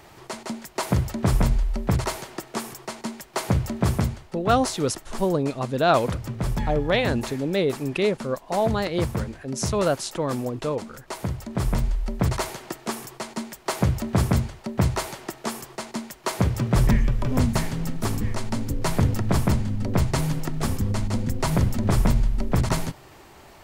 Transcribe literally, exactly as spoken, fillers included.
But while she was pulling of it out, I ran to the maid and gave her all my apron, and so that storm went over.